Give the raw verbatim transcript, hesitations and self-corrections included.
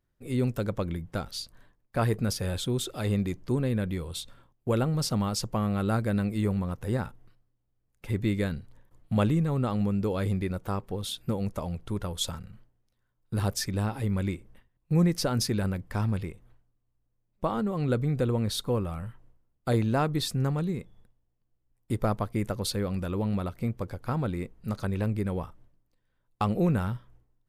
iyong tagapagligtas. Kahit na si Jesus ay hindi tunay na Diyos, walang masama sa pangangalaga ng iyong mga taya. Kaibigan, malinaw na ang mundo ay hindi natapos noong taong two thousand. Lahat sila ay mali. Ngunit saan sila nagkamali? Paano ang labing dalawang scholar ay labis na mali? Ipapakita ko sa iyo ang dalawang malaking pagkakamali na kanilang ginawa. Ang una,